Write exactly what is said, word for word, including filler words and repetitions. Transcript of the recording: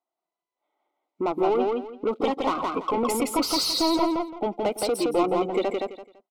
Ma voi lo trattate come se fosse solo un pezzo di buona letteratura.